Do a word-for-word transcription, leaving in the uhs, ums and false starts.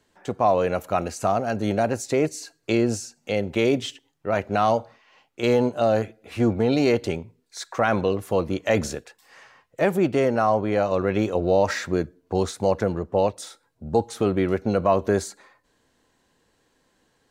to power in Afghanistan, and the United States is engaged right now in a humiliating scramble for the exit. Every day now we are already awash with post-mortem reports. Books will be written about this.